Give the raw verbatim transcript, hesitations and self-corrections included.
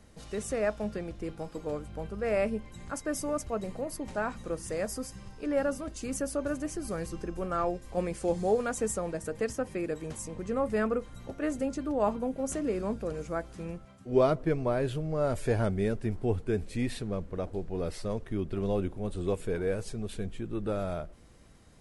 t c e ponto m t ponto gov ponto b r, as pessoas podem consultar processos e ler as notícias sobre as decisões do tribunal. Como informou na sessão desta terça-feira, vinte e cinco de novembro, o presidente do órgão, conselheiro Antônio Joaquim. O A P é mais uma ferramenta importantíssima para a população que o Tribunal de Contas oferece no sentido da